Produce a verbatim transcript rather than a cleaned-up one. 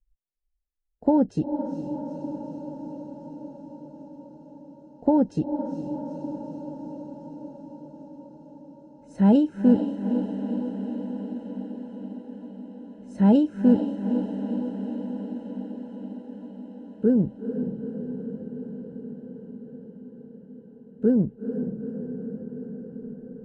高知、高知、財布、財布、文、文、